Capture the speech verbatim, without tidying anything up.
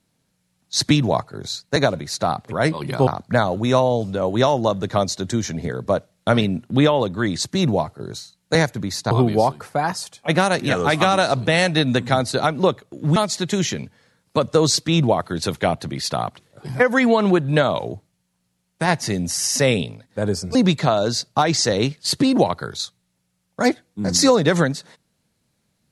Speedwalkers, they got to be stopped, right? Oh, yeah. Stop. Now, we all know, we all love the Constitution here, but, I mean, we all agree, speedwalkers, they have to be stopped. Who walk fast? I got to yeah, yeah, I got to abandon the Constitution. Look, we, Constitution, but those speedwalkers have got to be stopped. Everyone would know that's insane. That is insane. Only because I say speedwalkers, right? Mm. That's the only difference.